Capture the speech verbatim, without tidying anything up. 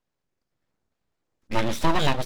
Me gustaba la